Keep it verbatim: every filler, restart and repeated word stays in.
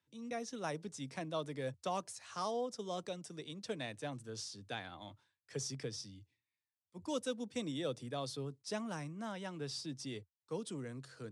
应该是来不及看到这个 Dogs How to Log Onto the Internet 这样子的时代啊，哦，可惜可惜。不过这部片里也有提到说，将来那样的世界，狗主人可